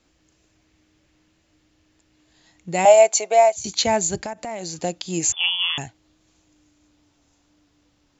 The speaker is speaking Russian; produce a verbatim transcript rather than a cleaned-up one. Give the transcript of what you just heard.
да я тебя сейчас закатаю за такие слова